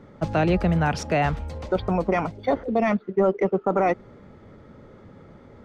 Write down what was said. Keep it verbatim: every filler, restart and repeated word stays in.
Наталья Каминарская. То, что мы прямо сейчас собираемся делать, это собрать